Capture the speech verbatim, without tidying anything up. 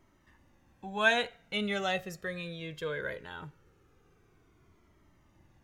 What in your life is bringing you joy right now?